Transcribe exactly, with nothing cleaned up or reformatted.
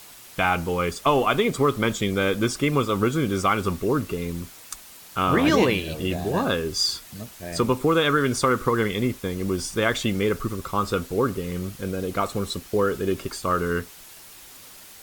bad boys. Oh, I think it's worth mentioning that this game was originally designed as a board game. Um, really? It that. was. Okay. So before they ever even started programming anything, it was they actually made a proof of concept board game, and then it got so much support. They did Kickstarter.